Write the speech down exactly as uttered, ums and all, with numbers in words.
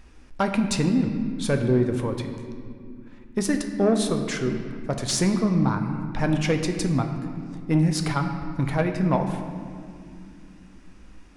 "I continue," said Louis the fourteenth. "Is it also true that a single man penetrated to Monk in his camp and carried him off?"